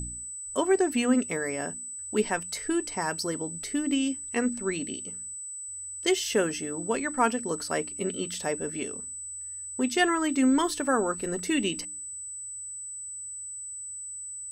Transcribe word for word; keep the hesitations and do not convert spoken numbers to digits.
Over the viewing area, we have two tabs labeled two D and three D. This shows you what your project looks like in each type of view. We generally do most of our work in the two D tab.